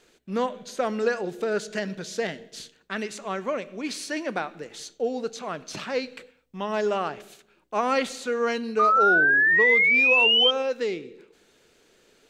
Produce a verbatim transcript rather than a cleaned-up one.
not some little first ten percent. And it's ironic. We sing about this all the time. Take my life. I surrender all. Lord, you are worthy.